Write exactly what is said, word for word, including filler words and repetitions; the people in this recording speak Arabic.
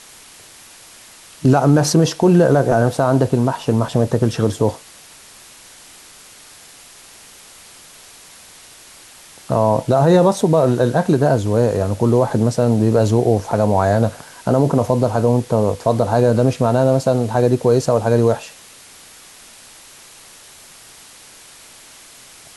لا بس مش كل، لا يعني مثلا عندك المحشي، المحشي ما يتاكلش غير سخن. اه لا، هي بصوا بقى ال- الاكل ده اذواق، يعني كل واحد مثلا بيبقى ذوقه في حاجه معينه. انا ممكن افضل حاجه وانت تفضل حاجه، ده مش معناه انا مثلا الحاجه دي كويسه والحاجه دي وحشه.